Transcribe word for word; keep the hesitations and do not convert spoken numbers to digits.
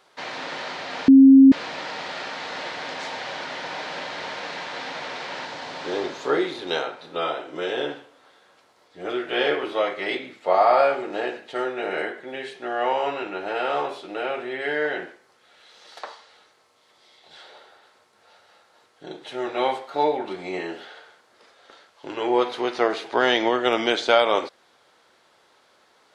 It's freezing out tonight, man. The other day it was like eighty-five and they had to turn the air conditioner on in the house and out here, and it turned off cold again. I don't know what's with our spring. We're gonna miss out on